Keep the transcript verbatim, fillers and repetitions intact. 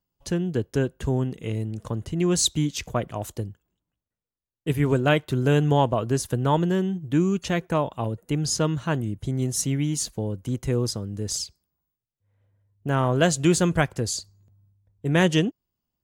the third tone in continuous speech quite often. If you would like to learn more about this phenomenon, do check out our Dim Sum Hanyu Pinyin series for details on this. Now let's do some practice. Imagine